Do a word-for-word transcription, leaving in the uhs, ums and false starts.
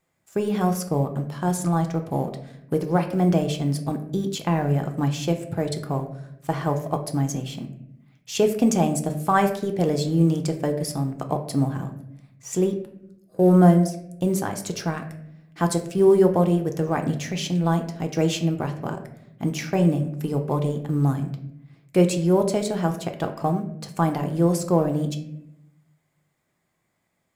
free health score and personalised report with recommendations on each area of my Shift protocol for health optimization. Shift contains the five key pillars you need to focus on for optimal health: sleep, hormones, insights to track, how to fuel your body with the right nutrition, light, hydration and breathwork, and training for your body and mind. Go to your total health check dot com to find out your score in each